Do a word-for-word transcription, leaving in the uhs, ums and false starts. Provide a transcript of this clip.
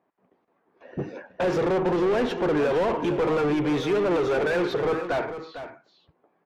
Es reprodueix per llavor i per la divisió de les arrels reptants.